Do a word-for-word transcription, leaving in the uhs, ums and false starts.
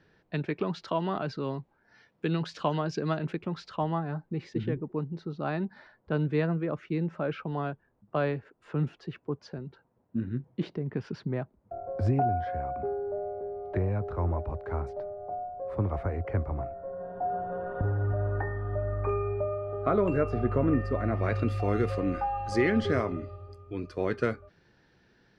Entwicklungstrauma. Also, Bindungstrauma ist immer Entwicklungstrauma, ja, nicht sicher Mhm. gebunden zu sein, dann wären wir auf jeden Fall schon mal bei f fünfzig Prozent. Mhm. Ich denke, es ist mehr. Seelenscherben, der Trauma-Podcast von Raphael Kempermann. Hallo und herzlich willkommen zu einer weiteren Folge von Seelenscherben. Und heute